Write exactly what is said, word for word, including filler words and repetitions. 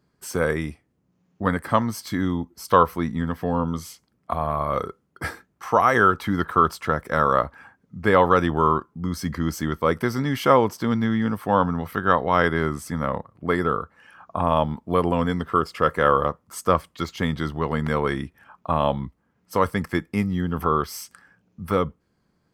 say when it comes to Starfleet uniforms, uh, prior to the Kurtz Trek era, they already were loosey-goosey with like, there's a new show, let's do a new uniform and we'll figure out why it is, you know, later. Um, let alone in the Kurtz Trek era, stuff just changes willy-nilly. Um, so I think that in universe, the